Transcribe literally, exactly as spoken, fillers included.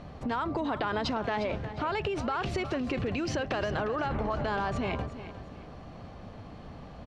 नाम को हटाना चाहता है। हालांकि इस बात से फिल्म के प्रोड्यूसर करण अरोड़ा बहुत नाराज हैं।